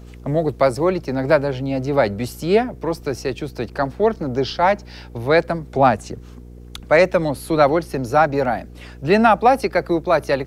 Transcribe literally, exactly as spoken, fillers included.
могут позволить иногда даже не одевать бюстье, просто себя чувствовать комфортно, дышать в этом платье. Поэтому с удовольствием забираем. Длина платья, как и у платья